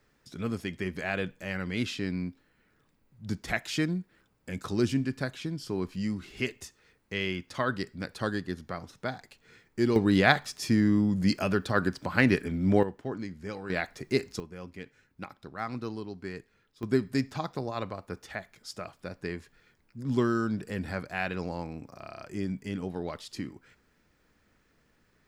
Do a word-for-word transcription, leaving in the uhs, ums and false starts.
Another thing, they've added animation detection and collision detection. So if you hit a target and that target gets bounced back, it'll react to the other targets behind it. And more importantly, they'll react to it. So they'll get knocked around a little bit. So they they talked a lot about the tech stuff that they've learned and have added along uh, in, in Overwatch two.